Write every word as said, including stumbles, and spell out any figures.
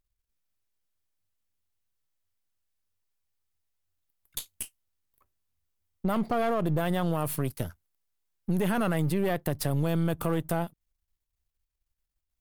Na mpaghara ọdịda anyanwụ Afrịka, ndị ha na Naịjirịa kacha nwee mmekọrịta